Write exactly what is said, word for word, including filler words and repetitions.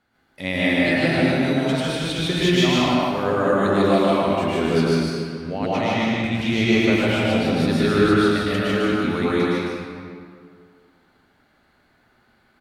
And yeah, just, just finishing off where I really loved, which was watching P G A professionals and visitors enter the great